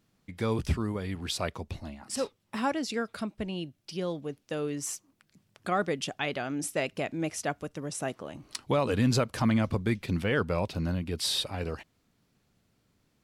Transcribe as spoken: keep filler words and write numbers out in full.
go through a recycle plant. So how does your company deal with those garbage items that get mixed up with the recycling? Well, it ends up coming up a big conveyor belt, and then it gets either